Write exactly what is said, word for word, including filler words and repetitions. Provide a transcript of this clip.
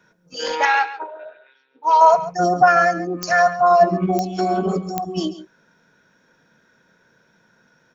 ভক্তবাঞ্ছা কল্পতরু তুমি